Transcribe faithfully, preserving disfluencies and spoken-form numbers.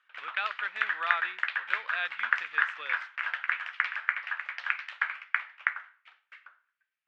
Look out for him, Roddy, or he'll add you to his list.